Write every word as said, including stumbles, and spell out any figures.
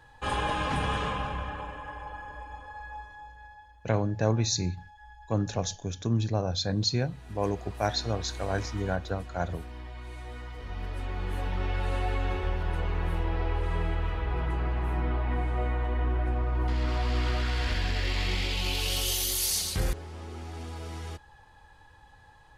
Pregunteu-li si, contra els costums i la decència, vol ocupar-se dels cavalls lligats al carro.